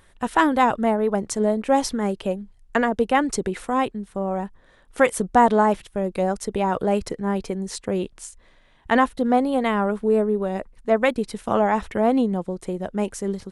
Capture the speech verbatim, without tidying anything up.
I found out Mary went to learn dressmaking, and I began to be frightened for her, for it's a bad life for a girl to be out late at night in the streets, and after many an hour of weary work, they're ready to follow after any novelty that makes a little